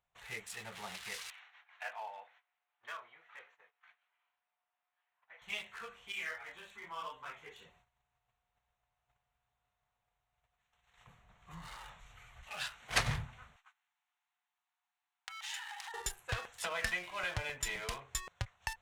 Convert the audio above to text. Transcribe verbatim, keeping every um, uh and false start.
pigs in a blanket at all. No, you fix it. I can't cook here. I just remodeled my kitchen. So, so I think what I'm gonna do